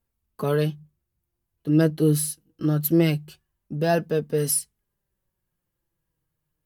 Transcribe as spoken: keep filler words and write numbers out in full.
curry, tomatoes, nutmeg, bell peppers